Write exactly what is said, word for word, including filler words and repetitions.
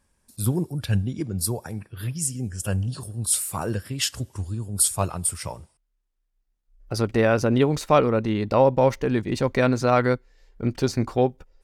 so ein Unternehmen, so einen riesigen Sanierungsfall, Restrukturierungsfall anzuschauen? Also der Sanierungsfall oder die Dauerbaustelle, wie ich auch gerne sage, im ThyssenKrupp,